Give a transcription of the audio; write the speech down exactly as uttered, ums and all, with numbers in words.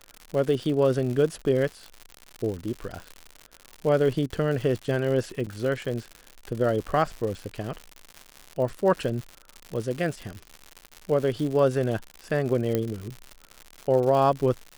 whether he was in good spirits or depressed, whether he turned his generous exertions to very prosperous account, or fortune was against him, whether he was in a sanguinary mood, or robbed with